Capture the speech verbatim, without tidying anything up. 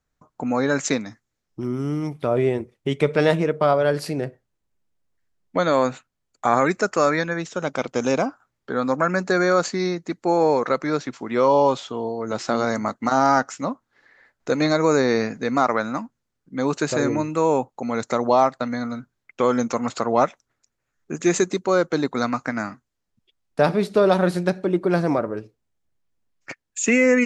como ir al cine. Mm, está bien. ¿Y qué planeas ir para ver al cine? Bueno, ahorita todavía no he visto la cartelera, pero normalmente veo así tipo Rápidos y Furioso, la saga de Mad Max, ¿no? También algo de, de Marvel, ¿no? Me gusta Está ese bien. mundo como el Star Wars, también todo el entorno Star Wars. Es de ese tipo de películas más que nada. ¿Te has visto las recientes películas de Marvel? Sí,